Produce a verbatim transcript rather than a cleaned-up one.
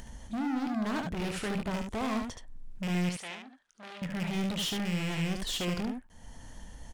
You need not be afraid about that, Mary said, laying her hand assuringly on Ruth's shoulder.